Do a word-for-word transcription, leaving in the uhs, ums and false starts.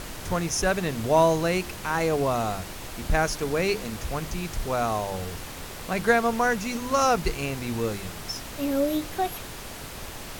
twenty-seven in Wall Lake, Iowa. He passed away in twenty twelve. My Grandma Margie loved Andy Williams.